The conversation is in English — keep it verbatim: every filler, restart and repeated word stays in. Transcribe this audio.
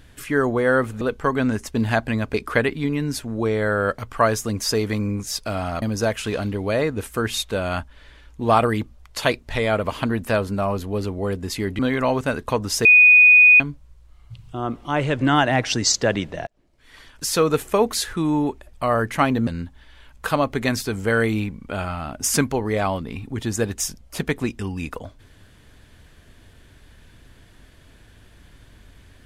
If you're aware of the L I T program that's been happening up at credit unions where a prize-linked savings uh, is actually underway, the first uh, lottery-type payout of one hundred thousand dollars was awarded this year. Do you familiar at all with that? It's called the Savings Program? Um, I have not actually studied that. So the folks who are trying to come up against a very uh, simple reality, which is that it's typically illegal.